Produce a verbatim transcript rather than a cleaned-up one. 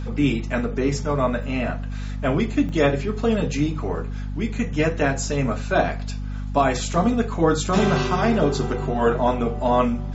beat and the bass note on the and. And we could get, if you're playing a G chord, we could get that same effect by strumming the chord, strumming the high notes of the chord on the on